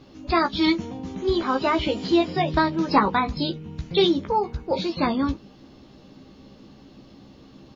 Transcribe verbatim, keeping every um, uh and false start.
榨汁，蜜桃加水切碎放入搅拌机。这一步我是想用